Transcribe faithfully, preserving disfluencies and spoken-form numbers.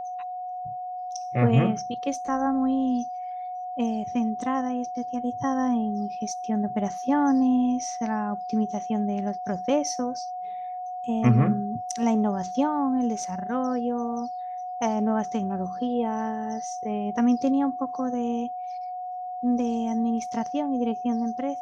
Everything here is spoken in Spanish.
Ujú. Pues vi que estaba muy eh, centrada y especializada en gestión de operaciones, la optimización de los procesos, Ujú. em, la innovación, el desarrollo, eh, nuevas tecnologías. Eh, también tenía un poco de, de administración y dirección de empresas.